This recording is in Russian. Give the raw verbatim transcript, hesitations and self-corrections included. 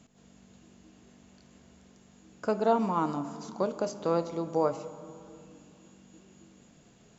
каграманов сколько стоит любовь